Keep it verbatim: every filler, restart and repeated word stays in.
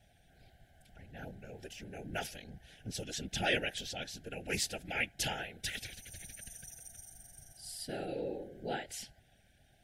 I now know that you know nothing, and so this entire exercise has been a waste of my time. So, what?